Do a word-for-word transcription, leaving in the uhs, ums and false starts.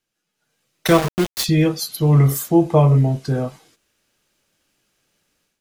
Carter tire sur le faux parlementaire.